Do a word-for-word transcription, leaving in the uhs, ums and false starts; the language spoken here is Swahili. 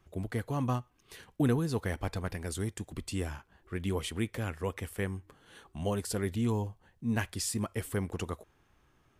Kumbuka kwamba unaweza ukayapata matangazo yetu kupitia redio wa shirika Rock F M, Monix Radio na Kisima F M kutoka